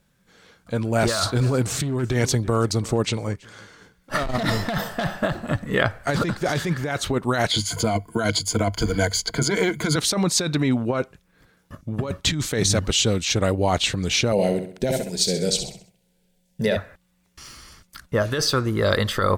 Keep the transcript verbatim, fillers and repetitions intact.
and less yeah. and, and fewer dancing birds, unfortunately. Um, yeah, I think I think that's what ratchets it up ratchets it up to the next. Because because if someone said to me what what Two-Face episode should I watch from the show, I would definitely say this one. Yeah, yeah, this or the uh, intro